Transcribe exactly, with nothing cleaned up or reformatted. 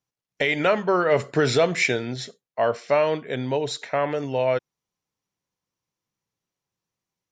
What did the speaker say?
A number of presumptions are found in most common law